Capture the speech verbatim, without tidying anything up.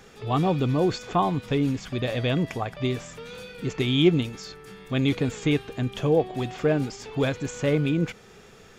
One of the most fun things with an event like this is the evenings, when you can sit and talk with friends who has the same interest.